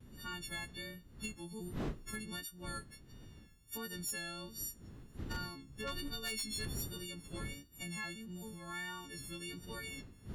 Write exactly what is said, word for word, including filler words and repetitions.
Contractor, people who pretty much work for themselves. Um, building relationships is really important, and how you move around is really important.